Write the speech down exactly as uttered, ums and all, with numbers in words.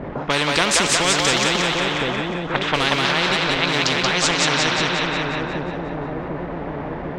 Bei dem ganzen Volk der Juden hat von einem heiligen Engel die Weisung erhalten,